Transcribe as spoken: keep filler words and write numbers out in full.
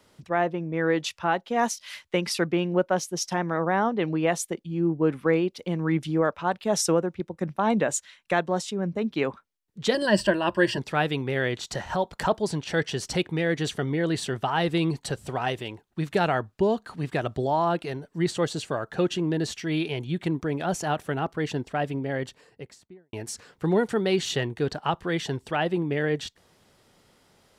Thriving Marriage podcast. Thanks for being with us this time around. And we ask that you would rate and review our podcast so other people can find us. God bless you and thank you. Jen and I started Operation Thriving Marriage to help couples and churches take marriages from merely surviving to thriving. We've got our book, we've got a blog and resources for our coaching ministry, and you can bring us out for an Operation Thriving Marriage experience. For more information, go to Operation Thriving Marriage.